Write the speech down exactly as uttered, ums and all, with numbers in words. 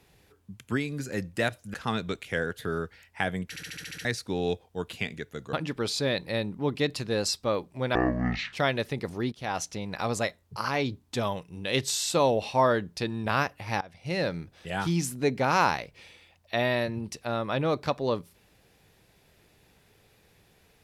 brings a depth to the comic book character having high school or can't get the girl. one hundred percent. And we'll get to this, but when I was trying to think of recasting, I was like, I don't know. It's so hard to not have him. Yeah. He's the guy. And um, I know a couple of